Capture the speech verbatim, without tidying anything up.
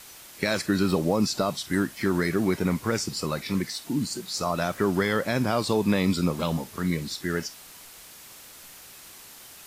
Caskers is a one-stop spirit curator with an impressive selection of exclusive, sought-after, rare, and household names in the realm of premium spirits.